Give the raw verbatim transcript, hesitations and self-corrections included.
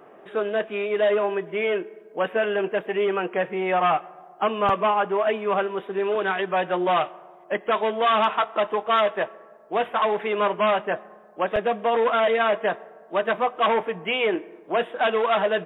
سنتي إلى يوم الدين وسلم تسليما كثيرا. أما بعد، أيها المسلمون عباد الله، اتقوا الله حق تقاته واسعوا في مرضاته وتدبروا آياته وتفقهوا في الدين واسألوا أهل الدين